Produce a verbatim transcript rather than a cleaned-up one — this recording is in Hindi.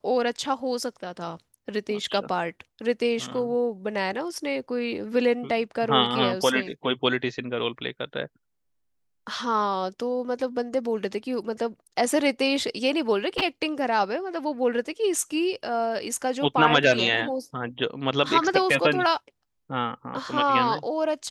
और अच्छा हो सकता था रितेश का अच्छा। पार्ट। रितेश को हाँ। वो बनाया ना उसने, कोई विलेन टाइप का रोल हाँ किया हाँ, है उसने। पॉलिटि कोई पॉलिटिशियन का रोल प्ले कर रहा है। हाँ तो मतलब बंदे बोल रहे थे कि मतलब ऐसे रितेश ये नहीं बोल रहे कि एक्टिंग खराब है, मतलब वो बोल रहे थे कि इसकी अ, इसका जो उतना पार्ट मजा नहीं लिया है ना आया। वो। हाँ, जो मतलब हाँ मतलब उसको एक्सपेक्टेशन। थोड़ा। हाँ हाँ, समझ गया हाँ मैं। और अच्छा